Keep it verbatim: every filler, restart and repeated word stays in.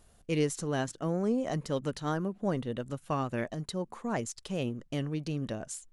It is to last only until the time appointed of the Father, until Christ came and redeemed us.